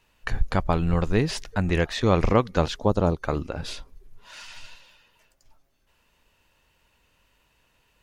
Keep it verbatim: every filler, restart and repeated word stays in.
arc cap al nord-est en direcció al Roc dels Quatre Alcaldes.